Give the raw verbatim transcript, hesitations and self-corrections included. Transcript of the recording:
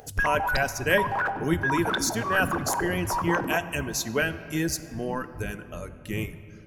This podcast today, where we believe that the student-athlete experience here at M S U M is more than a game.